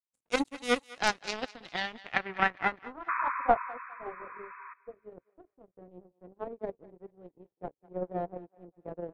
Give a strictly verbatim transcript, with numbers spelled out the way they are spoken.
introduce um, Amos and Aaron to everyone, and we want to talk about first of all what your, what your personal journey has been, how you guys individually each got to yoga, how you came together,